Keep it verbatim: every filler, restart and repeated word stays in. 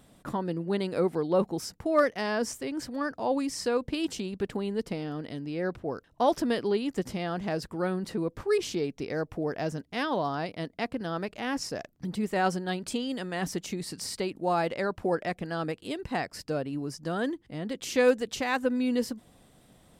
come in winning over local support, as things weren't always so peachy between the town and the airport. Ultimately, the town has grown to appreciate the airport as an ally and economic asset. In two thousand nineteen, a Massachusetts statewide airport economic impact study was done, and it showed that Chatham Municipal